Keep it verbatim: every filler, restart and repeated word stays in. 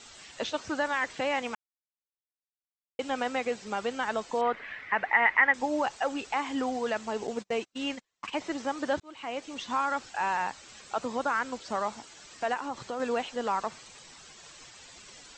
الشخص ده انا عارفاه، يعني ما بينا ميموريز، ما بينا علاقات، هبقى انا جوه قوي اهله لما يبقوا متضايقين، احس بالذنب ده طول حياتي، مش هعرف اتغاضى عنه بصراحه. فلا، هختار الواحد اللي اعرفه.